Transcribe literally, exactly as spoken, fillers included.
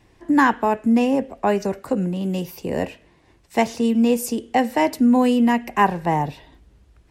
Nabod neb oedd o'r cwmni neithiwr, felly wnes i yfed mwy nag arfer.